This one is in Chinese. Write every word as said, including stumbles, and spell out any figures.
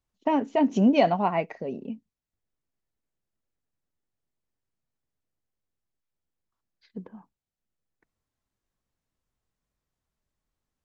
像像景点的话还可以。是的。